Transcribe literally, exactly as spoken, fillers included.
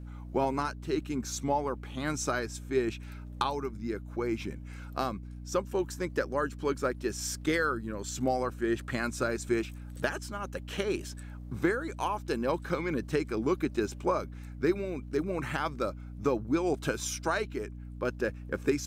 while not taking smaller pan-sized fish out of the equation. Um, some folks think that large plugs like this scare, you know, smaller fish, pan-sized fish. That's not the case. Very often they'll come in and take a look at this plug. They won't, they won't have the, the will to strike it, but uh, if they